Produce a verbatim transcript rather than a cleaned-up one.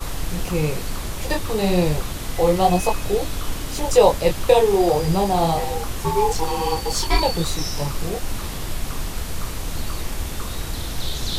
이렇게 휴대폰을 얼마나 썼고 심지어 앱별로 얼마나 시간을 볼 수 있다고.